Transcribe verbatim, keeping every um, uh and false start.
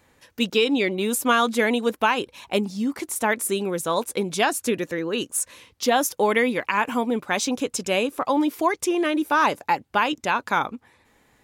Begin your new smile journey with Byte, and you could start seeing results in just two to three weeks. Just order your at-home impression kit today for only fourteen ninety-five at byte dot com.